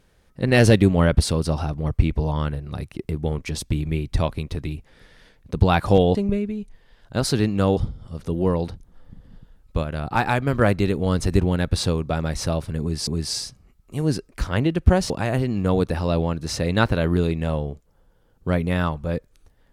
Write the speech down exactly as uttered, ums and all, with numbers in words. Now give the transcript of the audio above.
And as I do more episodes, I'll have more people on, and like it won't just be me talking to the the black hole thing, maybe. I also didn't know of the world, but uh, I, I remember I did it once. I did one episode by myself, and it was it was it was kind of depressing. I, I didn't know what the hell I wanted to say. Not that I really know right now, but